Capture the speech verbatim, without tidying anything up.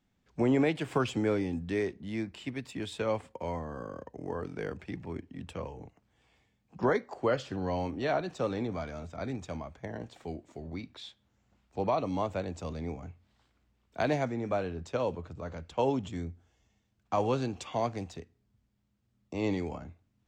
When you made your first million, did you keep it to yourself or were there people you told? Great question, Rome. Yeah, I didn't tell anybody, honestly. I didn't tell my parents for, for weeks. For about a month, I didn't tell anyone. I didn't have anybody to tell because, like I told you, I wasn't talking to anyone.